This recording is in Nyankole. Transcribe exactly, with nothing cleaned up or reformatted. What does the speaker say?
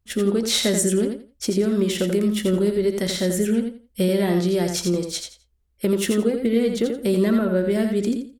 Ekicungwa ekishazirwe kiri omu maisho g'emicungwa ebiri etashazirwe ey'erangi ya kinekye. Emicungwa ebiri egyo eine amababi abiri